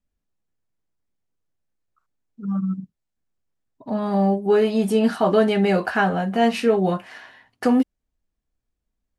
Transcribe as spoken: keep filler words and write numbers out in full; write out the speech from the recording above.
嗯，嗯，我已经好多年没有看了，但是我